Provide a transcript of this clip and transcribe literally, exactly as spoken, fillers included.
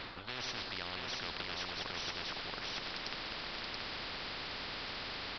This is beyond the scope of this course.